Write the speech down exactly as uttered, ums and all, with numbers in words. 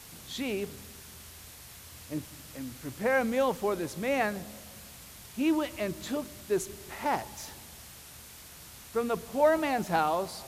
sheep and, and prepare a meal for this man, he went and took this pet from the poor man's house